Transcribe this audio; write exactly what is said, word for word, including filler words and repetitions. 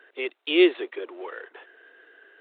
It is a good word.